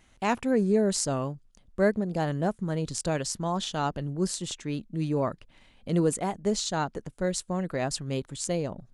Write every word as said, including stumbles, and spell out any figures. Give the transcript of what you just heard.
After a year or so, Bergman got enough money to start a small shop in Wooster Street, New York, and it was at this shop that the first phonographs were made for sale.